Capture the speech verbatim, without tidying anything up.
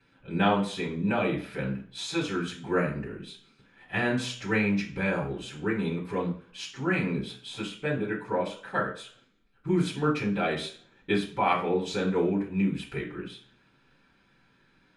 announcing knife and scissors grinders, and strange bells ringing from strings suspended across carts, whose merchandise is bottles and old newspapers.